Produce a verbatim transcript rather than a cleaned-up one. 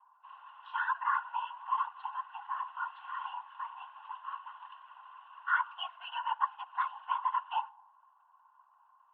आज की इस वीडियो में बस इतना ही। बेहतर अपडेट